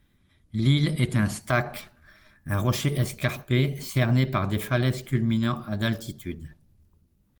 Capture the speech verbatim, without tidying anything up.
L'île est un stack, un rocher escarpé cerné par des falaises culminant à d'altitude.